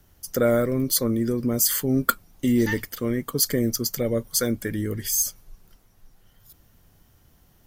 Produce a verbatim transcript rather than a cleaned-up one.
Mostraron sonidos más funk y electrónicos que en sus trabajos anteriores.